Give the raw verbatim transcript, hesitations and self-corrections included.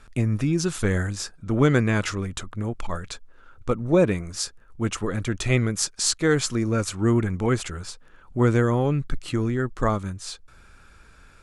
In these affairs, the women naturally took no part, but weddings, which were entertainments scarcely less rude and boisterous, were their own peculiar province.